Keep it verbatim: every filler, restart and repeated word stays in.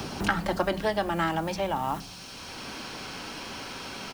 อ่ะแต่ก็เป็นเพื่อนกันมานานแล้วไม่ใช่หรอ